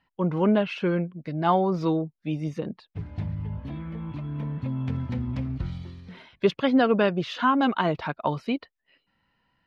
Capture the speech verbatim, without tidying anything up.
und wunderschön, genau so, wie sie sind. Wir sprechen darüber, wie Scham im Alltag aussieht,